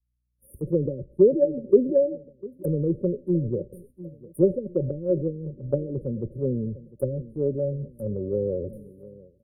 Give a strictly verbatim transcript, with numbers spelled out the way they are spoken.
Between God's children, Israel, and the nation Egypt. Just like the battleground battle between God's children and the world.